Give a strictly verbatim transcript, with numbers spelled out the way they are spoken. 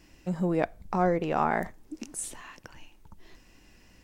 who we already are. Exactly.